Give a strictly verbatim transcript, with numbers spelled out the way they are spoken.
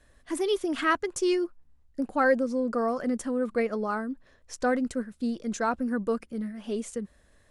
"Has anything happened to you?" inquired the little girl in a tone of great alarm, starting to her feet and dropping her book in her haste. And